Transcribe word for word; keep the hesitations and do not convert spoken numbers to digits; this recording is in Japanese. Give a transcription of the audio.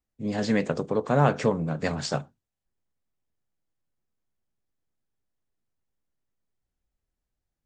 見始めたところから興味が出ました。